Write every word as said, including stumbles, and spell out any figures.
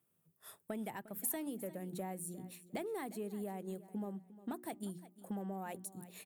wanda aka fi sani da Don Jazzy, ɗan Najeriya ne kuma makaɗi kuma mawaƙi.